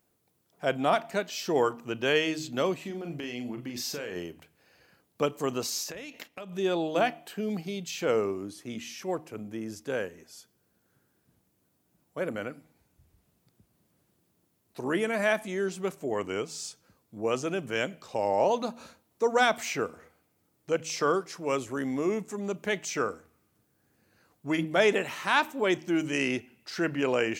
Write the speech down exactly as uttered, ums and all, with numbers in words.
had not cut short the days no human being would be saved, but for the sake of the elect whom he chose, he shortened these days. Wait a minute. Three and a half years before this was an event called the rapture. The church was removed from the picture. We made it halfway through the tribulation.